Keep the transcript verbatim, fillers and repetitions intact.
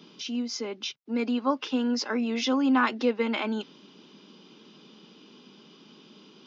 usage, medieval kings are usually not given any